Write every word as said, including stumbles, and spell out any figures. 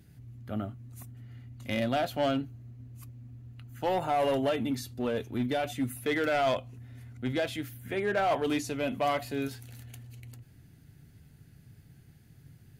Don't know. And last one, full hollow lightning split. We've got you figured out. We've got you figured out, release event boxes.